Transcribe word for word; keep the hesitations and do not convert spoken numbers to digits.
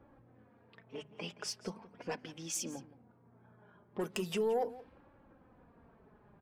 el texto rapidísimo, porque yo